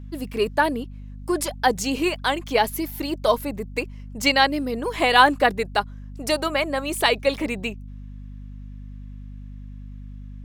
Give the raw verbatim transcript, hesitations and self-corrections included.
ਵਿਕਰੇਤਾ ਨੇ ਕੁੱਝ ਅਜਿਹੇ ਅਣਕੀਆਸੇ ਫ੍ਰੀ ਤੋਹਫ਼ੇ ਦਿੱਤੇ ਜਿਨ੍ਹਾਂ ਨੇ ਮੈਨੂੰ ਹੈਰਾਨ ਕਰ ਦਿੱਤਾ ਜਦੋਂ ਮੈਂ ਨਵੀਂ ਸਾਈਕਲ ਖ਼ਰੀਦੀ।